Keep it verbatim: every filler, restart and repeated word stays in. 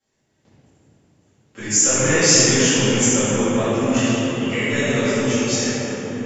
Представляю себе, что мы с тобой подружки и никогда не разлучимся.